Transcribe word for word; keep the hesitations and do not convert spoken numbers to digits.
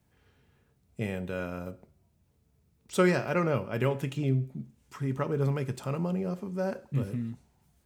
And uh, so, yeah, I don't know. I don't think he he probably doesn't make a ton of money off of that, but mm-hmm.